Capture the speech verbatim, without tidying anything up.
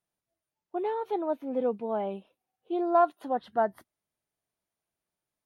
When Alvin was a little boy, he loved to watch birds